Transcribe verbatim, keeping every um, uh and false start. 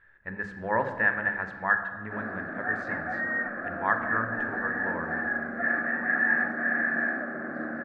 and this moral stamina has marked New England ever since, and marked her to her glory.